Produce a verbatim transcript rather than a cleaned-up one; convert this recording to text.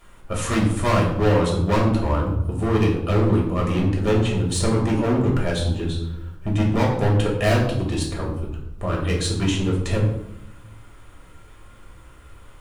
A free fight was, at one time, avoided only by the intervention of some of the older passengers who did not want to add to the discomfort by an exhibition of temper.